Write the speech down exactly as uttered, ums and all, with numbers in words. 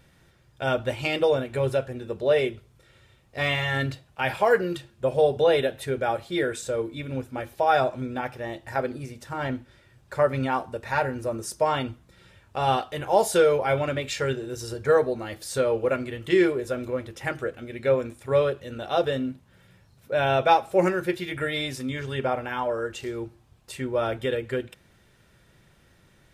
uh, the handle and it goes up into the blade. And I hardened the whole blade up to about here, so even with my file, I'm not going to have an easy time carving out the patterns on the spine. Uh, and also, I want to make sure that this is a durable knife, so what I'm going to do is I'm going to temper it. I'm going to go and throw it in the oven uh, about four hundred fifty degrees and usually about an hour or two to uh, get a good